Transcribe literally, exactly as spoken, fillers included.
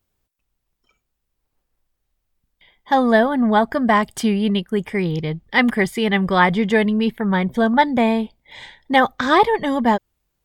Hello and welcome back to Uniquely Created. I'm Chrissy and I'm glad you're joining me for Mindflow Monday. Now, I don't know about